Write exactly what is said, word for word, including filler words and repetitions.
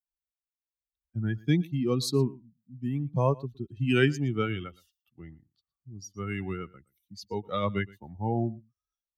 And I think he also, being part of the, he raised me very left-wing. It was very weird. Like, he spoke Arabic from home.